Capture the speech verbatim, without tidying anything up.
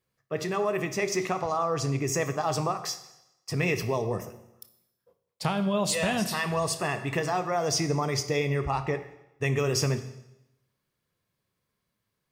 But you know what? If it takes you a couple hours and you can save a thousand bucks, to me, it's well worth it. Time well spent. Yes, time well spent. Because I would rather see the money stay in your pocket than go to some